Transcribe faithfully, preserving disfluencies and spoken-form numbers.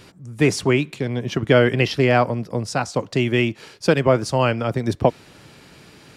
this week, and it should go initially out on, on SaaStock T V. Certainly by the time I think this pop